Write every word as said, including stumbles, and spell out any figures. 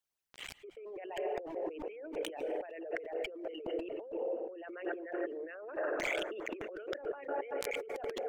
tenga la competencia para la operación del equipo o la máquina asignada, y que por otra parte esa persona